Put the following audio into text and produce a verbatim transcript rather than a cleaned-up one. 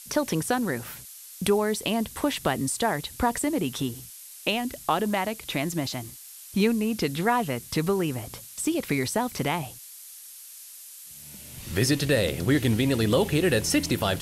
tilting sunroof, doors and push-button start proximity key, and automatic transmission. You need to drive it to believe it. See it for yourself today. Visit today. We are conveniently located at sixty-five